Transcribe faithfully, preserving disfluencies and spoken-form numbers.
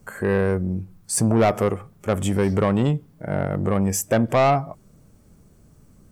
symulator prawdziwej broni. Broń jest tępa.